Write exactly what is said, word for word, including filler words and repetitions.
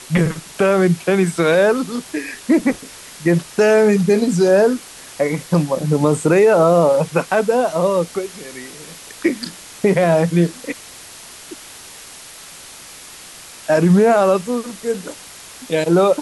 جبتها من تاني سؤال. جبتها من تاني سؤال. مصرية اه سعادة اه كشري. يعني ارميها على طول كده. يعني لو